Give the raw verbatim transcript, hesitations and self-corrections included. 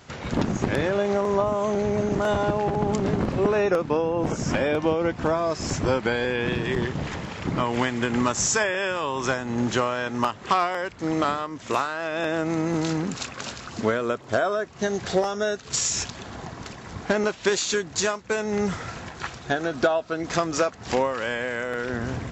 Sailing along in my own inflatable sailboat across the bay, a wind in my sails and joy in my heart, and I'm flying. Well, the pelican plummets and the fish are jumping, and the dolphin comes up for air.